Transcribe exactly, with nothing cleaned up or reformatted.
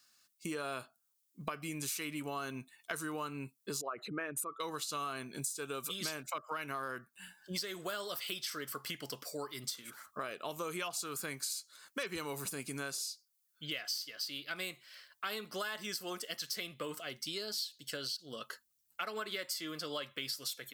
he, uh, by being the shady one, everyone is like, man, fuck Oberstein, instead of, he's, man, fuck Reinhard. He's a well of hatred for people to pour into. Right. Although he also thinks, maybe I'm overthinking this. Yes, yes. He, I mean, I am glad he's willing to entertain both ideas, because, look, I don't want to get too into, like, baseless speculation